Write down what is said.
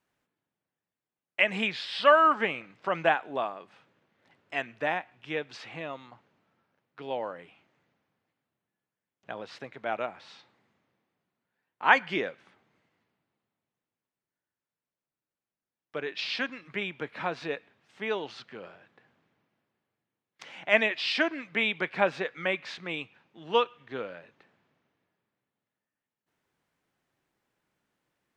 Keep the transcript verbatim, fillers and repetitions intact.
And he's serving from that love. And that gives him glory. Now let's think about us. I give. But it shouldn't be because it feels good. And it shouldn't be because it makes me look good.